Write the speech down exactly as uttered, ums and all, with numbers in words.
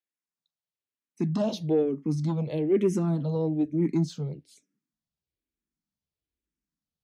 The dashboard was given a redesign along with new instruments.